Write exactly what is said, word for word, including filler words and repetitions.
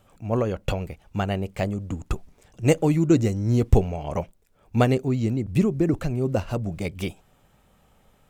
moloyo tonge mana ne kanyo duto. Ne oyudo janyiepo moro mane oyie ni biro bedo kang'iewo dhahabu gegi.